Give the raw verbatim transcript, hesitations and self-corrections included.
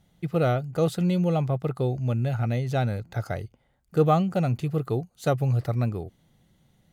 फोरा गावसोरनि मुलाम्फाफोरखौ मोन्नो हानाय जानो थाखाय गोबां गोनांथिफोरखौ जाफुंहोथारनांगौ।